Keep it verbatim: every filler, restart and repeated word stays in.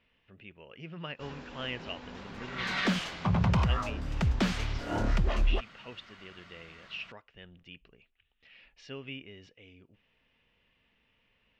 from people. Even my own clients often tell me that they saw something she posted the other day that struck them deeply. Sylvie is a